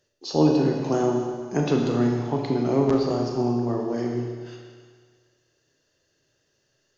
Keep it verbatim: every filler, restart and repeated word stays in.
Solitary clown entered the ring hawking an oversized horn while waving.